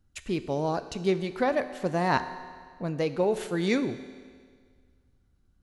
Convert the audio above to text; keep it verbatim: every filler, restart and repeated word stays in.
People ought to give you credit for that when they go for you.